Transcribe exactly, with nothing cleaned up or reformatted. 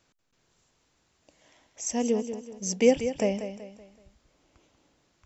салют сбер т